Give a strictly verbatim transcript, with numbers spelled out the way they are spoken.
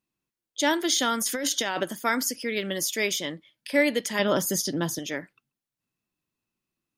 John Vachon's first job at the Farm Security Administration carried the title Assistant Messenger.